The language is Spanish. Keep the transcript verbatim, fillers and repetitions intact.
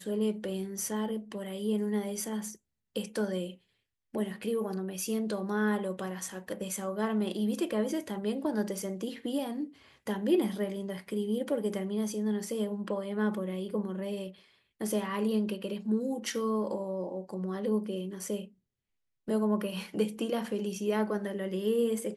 suele pensar por ahí en una de esas, esto de, bueno, escribo cuando me siento mal o para sac- desahogarme. Y viste que a veces también cuando te sentís bien, también es re lindo escribir porque termina siendo, no sé, un poema por ahí como re, no sé, a alguien que querés mucho o, o como algo que, no sé, veo como que destila felicidad cuando lo lees.